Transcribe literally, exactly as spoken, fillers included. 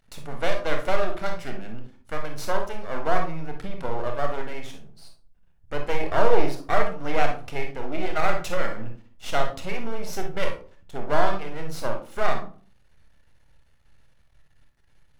to prevent their fellow countrymen from insulting or wronging the people of other nations. But they always ardently advocate that we in our turn shall tamely submit to wrong and insult from